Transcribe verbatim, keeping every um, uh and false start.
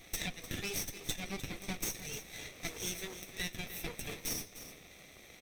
have increased internal complexity and even better filters.